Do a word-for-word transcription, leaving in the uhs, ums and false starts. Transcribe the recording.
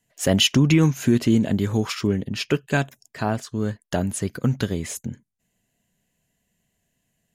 Sein Studium führte ihn an die Hochschulen in Stuttgart, Karlsruhe, Danzig und Dresden.